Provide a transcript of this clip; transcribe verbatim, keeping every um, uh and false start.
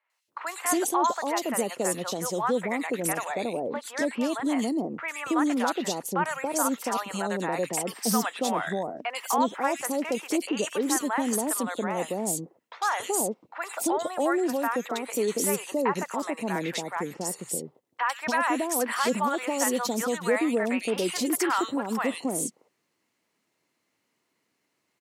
Quince has all the jet-setting essentials you'll want for your next getaway, like European linen, premium leather jets, and buttery soft Italian leather bags, and so much more. And it's all priced at fifty to eighty percent less than similar brands. Plus, Quince only works with factories that use safe and ethical manufacturing practices. Pack your bags with high-quality essentials you'll be wearing for vacations to come with Quince.